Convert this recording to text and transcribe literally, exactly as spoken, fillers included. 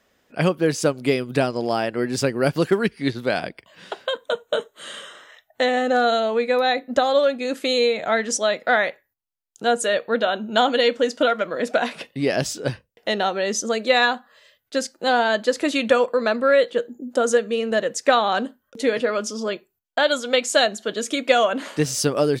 I hope there's some game down the line where just like Replica Riku's back. And uh, we go back. Donald and Goofy are just like, all right, that's it. We're done. Naminé, please put our memories back. Yes. And Naminé's just like, yeah, just uh, just because you don't remember it doesn't mean that it's gone. To which everyone's just like, that doesn't make sense, but just keep going. This is some other